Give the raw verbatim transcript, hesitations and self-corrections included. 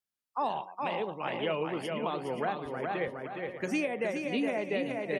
Oh, man, it was like, yo, it was, you might as well rap it right there, right there. Because he had that, he had that, he had that,